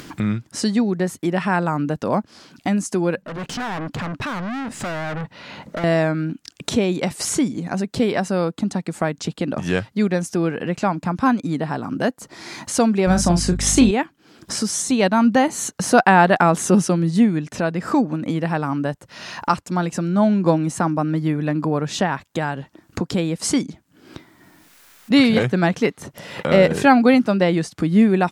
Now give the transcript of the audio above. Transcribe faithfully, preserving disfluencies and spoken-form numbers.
mm. så gjordes i det här landet då en stor reklamkampanj för eh, K F C, alltså, K, alltså Kentucky Fried Chicken då. Yeah. Gjorde en stor reklamkampanj i det här landet som blev en sån succé. Så sedan dess så är det alltså som jultradition i det här landet att man liksom någon gång i samband med julen går och käkar på K F C. Det är ju okay. jättemärkligt. Eh, framgår inte om det är just på julafton